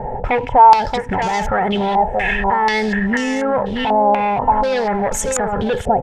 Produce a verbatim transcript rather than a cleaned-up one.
culture just not there for it anymore, and you are clear on what success looks like